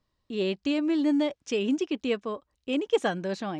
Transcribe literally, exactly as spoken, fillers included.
എ.ടി.എമ്മിൽ നിന്ന് ചേഞ്ച് കിട്ടിയപ്പോ എനിക്ക് സന്തോഷമായി.